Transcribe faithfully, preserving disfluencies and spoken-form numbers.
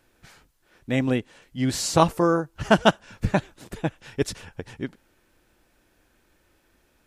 Namely, you suffer. it's it,